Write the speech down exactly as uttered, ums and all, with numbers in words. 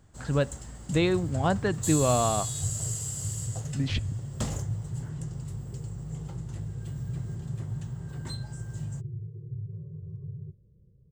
but they wanted to uh